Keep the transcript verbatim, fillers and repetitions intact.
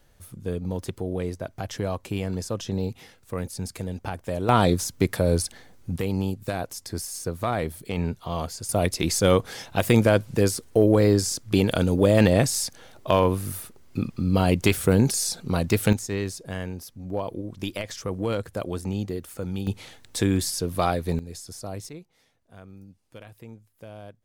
the multiple ways that patriarchy and misogyny, for instance, can impact their lives, because they need that to survive in our society. So I think that there's always been an awareness of my difference, my differences, and what the extra work that was needed for me to survive in this society. Um, but I think that